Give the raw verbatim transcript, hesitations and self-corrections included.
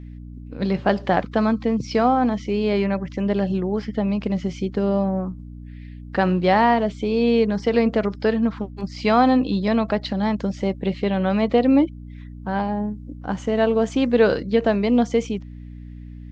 Le falta harta mantención, así, hay una cuestión de las luces también que necesito cambiar, así, no sé, los interruptores no funcionan y yo no cacho nada, entonces prefiero no meterme a, a hacer algo así, pero yo también no sé si